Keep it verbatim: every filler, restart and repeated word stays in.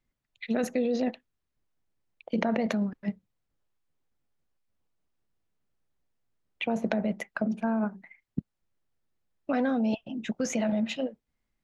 Tu vois ce que je veux dire? C'est pas bête en vrai. Tu vois, c'est pas bête. Comme ça. Ouais, non, mais du coup, c'est la même chose.